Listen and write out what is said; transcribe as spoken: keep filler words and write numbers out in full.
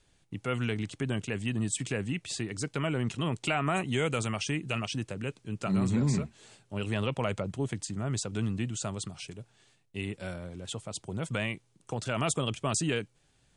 Ils peuvent l'équiper d'un clavier, d'un étui-clavier, puis c'est exactement le même créneau. Donc, clairement, il y a dans un marché, dans le marché des tablettes, une tendance mm-hmm. vers ça. On y reviendra pour l'iPad Pro, effectivement, mais ça vous donne une idée d'où s'en va ce marché-là. Et euh, la Surface Pro neuf, ben, contrairement à ce qu'on aurait pu penser, il y a